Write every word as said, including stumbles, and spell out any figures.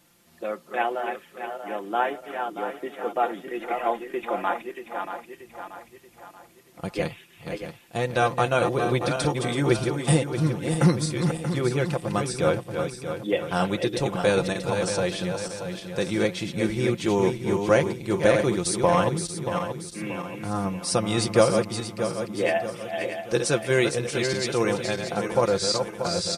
your balance, your life, your physical body, physical health, physical mind. Okay. Okay. And um, I know we, we did talk to you. With you, you were here a couple of months ago. Yeah. Um, we did talk about in that conversation that you actually you healed your your back, your back or your spine, um, some years ago. Yeah. That's a very interesting story and, and quite a, a